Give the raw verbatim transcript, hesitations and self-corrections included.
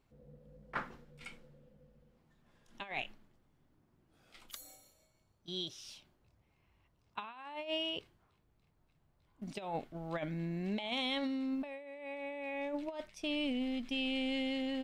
Alright. Yeesh. I don't remember what to do.